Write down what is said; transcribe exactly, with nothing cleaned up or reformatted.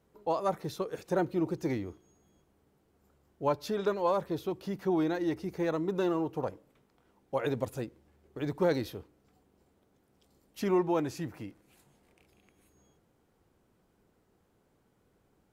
oo aad arkayso ixtiraamkii inuu ka tegayo waa jiil dhan oo aad arkayso kii ka weynaa iyo kii ka yara midna inaanu turay oo cidi bartay oo cidi ku hagayso jiil walba waa nasiibkii